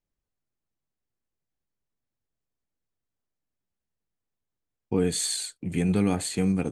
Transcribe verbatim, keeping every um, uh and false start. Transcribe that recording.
Pues viéndolo así en verdad.